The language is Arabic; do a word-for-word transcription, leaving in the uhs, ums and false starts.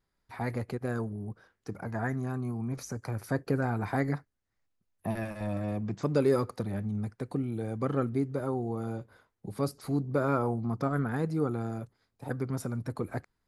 حاجة كده وتبقى جعان يعني ونفسك هفاك كده على حاجة، آه بتفضل ايه اكتر؟ يعني انك تاكل بره البيت بقى و... وفاست فود بقى او مطاعم عادي، ولا تحب مثلا تاكل اكل